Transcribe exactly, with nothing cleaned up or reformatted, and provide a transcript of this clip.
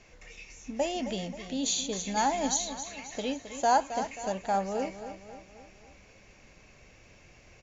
baby пищи знаешь тридцатых сороковых